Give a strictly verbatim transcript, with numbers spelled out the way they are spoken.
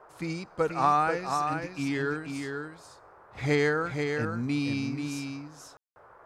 feet, but feet, eyes, but eyes and ears, ears, hair, hair and knees. And knees.